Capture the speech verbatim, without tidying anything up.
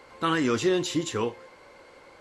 当然，有些人祈求